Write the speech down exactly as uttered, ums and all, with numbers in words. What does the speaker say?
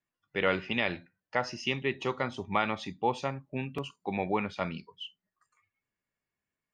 Pero al final, casi siempre chocan sus manos y posan juntos como buenos amigos.